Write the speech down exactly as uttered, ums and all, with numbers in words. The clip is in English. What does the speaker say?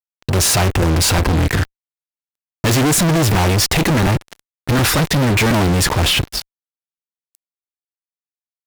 disciple and disciple maker. As you listen to these values, take a minute and reflect in your journal on these questions.